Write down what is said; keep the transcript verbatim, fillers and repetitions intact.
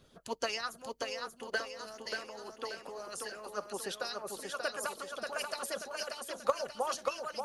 Потая, потая, туда, туда, толкова сериозна посещаемост. Виждате, завтра ще поита се, поита се, гол, може, гол,